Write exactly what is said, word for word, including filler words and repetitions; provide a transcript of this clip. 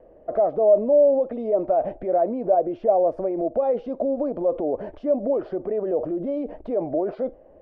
Каждого нового клиента пирамида обещала своему пайщику выплату. Чем больше привлек людей, тем больше...